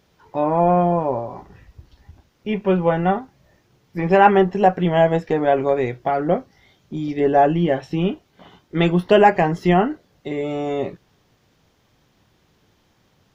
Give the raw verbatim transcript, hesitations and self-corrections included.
Oh. Y pues bueno, sinceramente es la primera vez que veo algo de Pablo y de Lali así. Me gustó la canción. Eh,